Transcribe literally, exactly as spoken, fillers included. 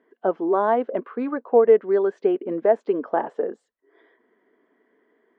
of live and pre-recorded real estate investing classes.